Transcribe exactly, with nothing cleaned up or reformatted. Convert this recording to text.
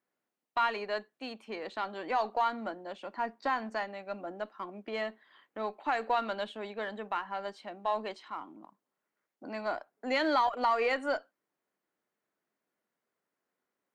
巴黎的地铁上，就要关门的时候，他站在那个门的旁边，然后快关门的时候，一个人就把他的钱包给抢了。那个连老老爷子